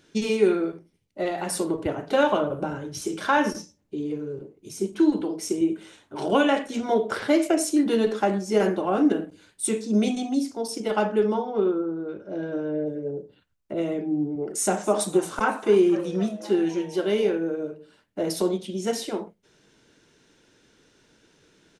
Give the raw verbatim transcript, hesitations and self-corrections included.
euh, à son opérateur, euh, bah, il s'écrase et, euh, et c'est tout. Donc c'est relativement très facile de neutraliser un drone, ce qui minimise considérablement euh, euh, euh, sa force de frappe et limite, je dirais, euh, son utilisation.